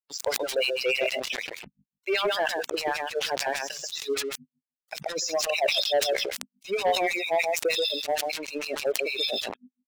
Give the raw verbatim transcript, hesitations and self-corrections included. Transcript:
Unfortunately, data entry. Beyond that, we have to have access to a personal cache ledger. View all your cache data in one convenient location.